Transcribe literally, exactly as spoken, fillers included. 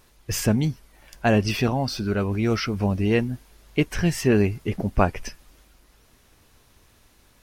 Sami, à la différence de la brioche vendéenne, est très serré et compact.